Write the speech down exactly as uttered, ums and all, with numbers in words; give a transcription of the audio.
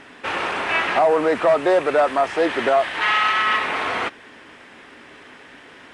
I wouldn't be caught dead without my safety belt.